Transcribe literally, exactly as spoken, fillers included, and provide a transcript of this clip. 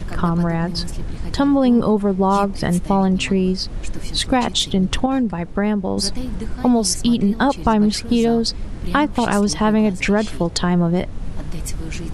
comrades, tumbling over logs and fallen trees, scratched and torn by brambles, almost eaten up by mosquitoes. I thought I was having a dreadful time of it.